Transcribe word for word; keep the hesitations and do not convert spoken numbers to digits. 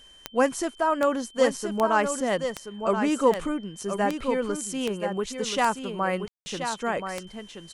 Whence if thou notest this and what I said, a regal prudence is that peerless seeing in which the shaft of my intention strikes.